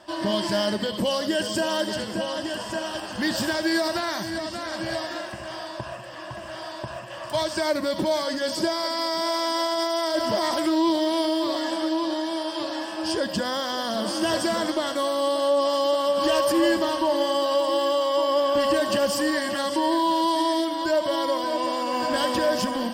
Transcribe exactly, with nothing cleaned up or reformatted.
کازر به پای سج میشنوی یا نه؟ کازر به پای سج پهلو شکست نزن منو یتیممو دیگه کسی نمونده برام نکش